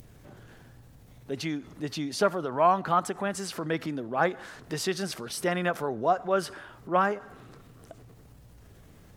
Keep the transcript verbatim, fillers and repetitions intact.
That you, that you suffer the wrong consequences for making the right decisions, for standing up for what was right.